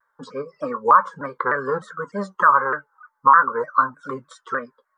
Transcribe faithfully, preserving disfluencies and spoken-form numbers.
A watchmaker lives with his daughter, Margaret, on Fleet Street.